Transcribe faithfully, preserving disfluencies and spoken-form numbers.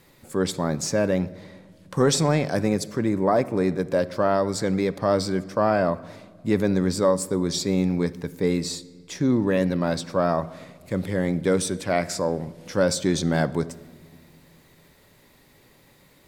first-line setting. Personally, I think it's pretty likely that that trial is going to be a positive trial, given the results that were seen with the phase two randomized trial comparing docetaxel trastuzumab with